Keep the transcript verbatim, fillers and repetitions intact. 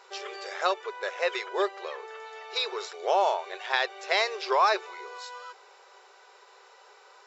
To help with the heavy workload, he was long and had ten drive wheels.